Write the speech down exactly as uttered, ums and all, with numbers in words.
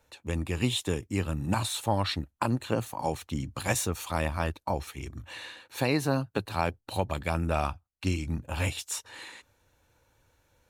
wenn Gerichte ihren nassforschen Angriff auf die Pressefreiheit aufheben. Faeser betreibt Propaganda gegen rechts.